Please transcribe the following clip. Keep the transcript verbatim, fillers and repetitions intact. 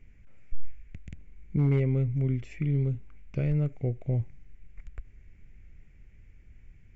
мемы мультфильмы тайна коко